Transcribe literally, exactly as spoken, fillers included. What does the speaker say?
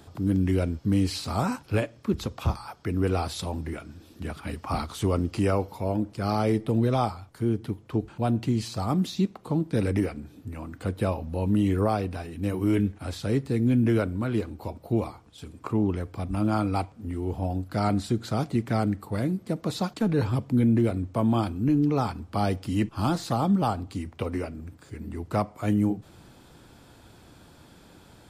เงินเดือนเมษาและพฤษภาเป็นเวลาสองเดือนอยากให้ภาคส่วนเกี่ยวของจ่ายตรงเวลาคือทุกๆวันที่สามสิบของแต่ละเดือนย้อนเขาเจ้าบ่มีรายได้แนวอื่นอาศัยแต่เงินเดือนมาเลี้ยงครอบครัวซึ่งครูและพนักงานรัฐอยู่ห้องการศึกษาธิการแขวงจำปาสักจะได้รับเงินเดือนประมาณหนึ่งล้านปลายกีบหาสามล้านกีบต่อเดือนขึ้นอยู่กับอายุ